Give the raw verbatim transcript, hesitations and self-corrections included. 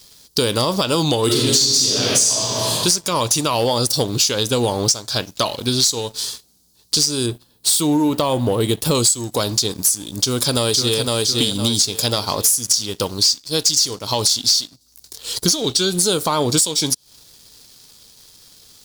对，然后反正某一天就是就是刚好听到，我忘了是同学还是在网络上看到，就是说就是输入到某一个特殊关键字，你就会看到一些看到一些比你以前看到还要刺激的东西，所以激起我的好奇心。可是我觉得真的发现，我就搜寻。